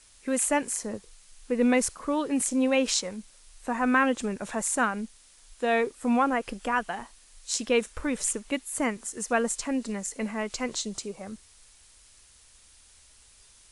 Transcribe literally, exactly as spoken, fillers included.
who was censured with the most cruel insinuation for her management of her son, though, from what I could gather, she gave proofs of good sense as well as tenderness in her attention to him.